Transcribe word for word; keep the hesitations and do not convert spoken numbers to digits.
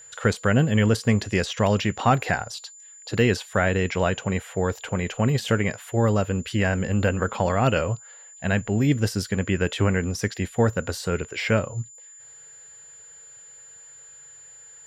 It's Chris Brennan, and you're listening to the Astrology Podcast. Today is Friday, July twenty-fourth, twenty twenty, starting at four eleven p.m. in Denver, Colorado, and I believe this is going to be the two hundred sixty-fourth episode of the show.